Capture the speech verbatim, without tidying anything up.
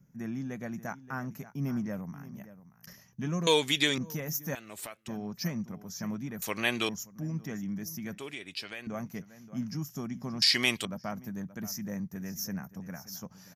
dell'illegalità anche in Emilia-Romagna. Le loro video inchieste hanno fatto centro, possiamo dire, fornendo spunti agli investigatori e ricevendo anche il giusto riconoscimento da parte del Presidente del Senato Grasso.